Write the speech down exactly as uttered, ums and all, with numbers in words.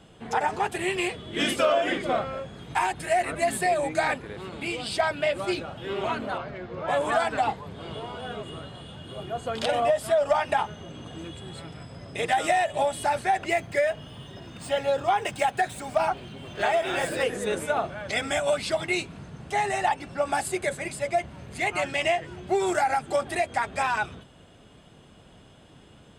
La rencontre nini historique entre R D C et Ouganda, ni jamais vu. Au Rwanda. R D C Rwanda. Et d'ailleurs, on savait bien que c'est le Rwanda qui attaque souvent la R D C. C'est ça. Et mais aujourd'hui, quelle est la diplomatie que Félix Tshisekedi vient de mener pour rencontrer Kagame?